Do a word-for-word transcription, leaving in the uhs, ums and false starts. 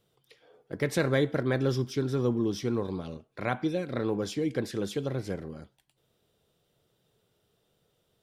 Aquest servei permet les opcions de devolució normal, ràpida, renovació i cancel·lació de reserva.